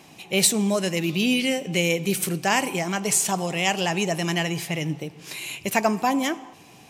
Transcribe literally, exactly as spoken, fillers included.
Es un modo de vivir, de disfrutar y además de saborear la vida de manera diferente. Esta campaña